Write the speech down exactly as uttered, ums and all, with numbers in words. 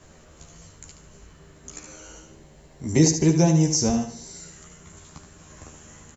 бесприданница